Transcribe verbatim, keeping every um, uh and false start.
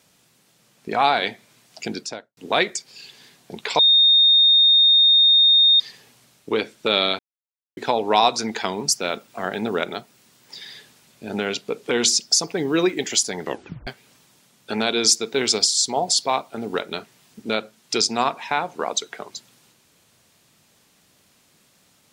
The eye can detect light and color with uh, we call rods and cones that are in the retina. And there's but there's something really interesting about it, and that is that there's a small spot in the retina that does not have rods or cones.